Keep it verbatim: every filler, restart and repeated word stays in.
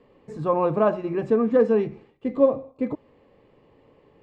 Queste sono le frasi di Graziano Cesari che, co che